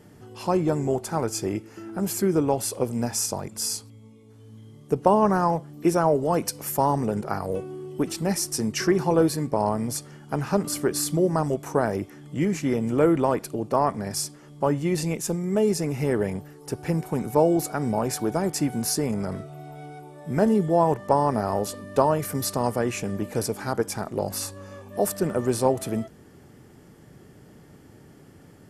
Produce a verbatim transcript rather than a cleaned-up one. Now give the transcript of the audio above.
high young mortality, and through the loss of nest sites. The barn owl is our white farmland owl, which nests in tree hollows in barns and hunts for its small mammal prey, usually in low light or darkness, by using its amazing hearing to pinpoint voles and mice without even seeing them. Many wild barn owls die from starvation because of habitat loss, often a result of in